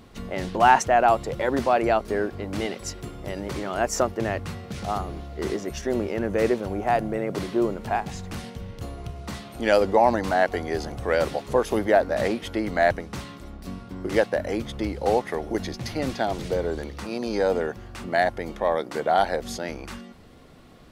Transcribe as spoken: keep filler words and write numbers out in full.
and blast that out to everybody out there in minutes. And you know, that's something that um, is extremely innovative and we hadn't been able to do in the past. You know, the Garmin mapping is incredible. First, we've got the H D mapping. We've got the H D Ultra, which is ten times better than any other mapping product that I have seen.